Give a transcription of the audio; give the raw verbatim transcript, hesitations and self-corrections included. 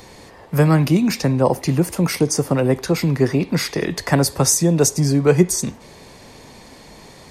Wenn man Gegenstände auf die Lüftungsschlitze von elektrischen Geräten stellt, kann es passieren, dass diese überhitzen.